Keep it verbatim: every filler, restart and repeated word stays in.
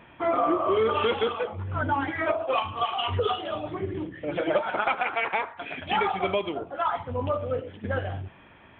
She thinks she's a model.